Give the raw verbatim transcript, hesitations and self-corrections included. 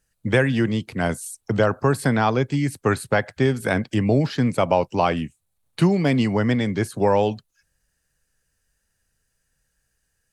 their uniqueness, their personalities, perspectives, and emotions about life. Too many women in this world